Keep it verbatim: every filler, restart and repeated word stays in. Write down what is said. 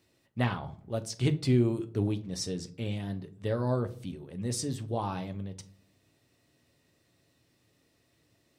Now, let's get to the weaknesses, and there are a few, and this is why I'm going to